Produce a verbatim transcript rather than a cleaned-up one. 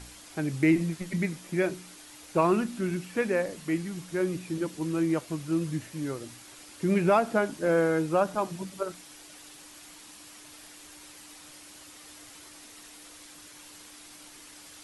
Hani belli bir plan, dağınık gözükse de belli bir plan içinde bunların yapıldığını düşünüyorum. Çünkü zaten e, zaten bunlar.